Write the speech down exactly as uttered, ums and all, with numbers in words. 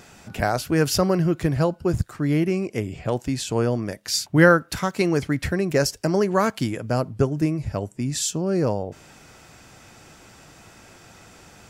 Cast, we have someone who can help with creating a healthy soil mix. We are talking with returning guest Emily Rocky about building healthy soil.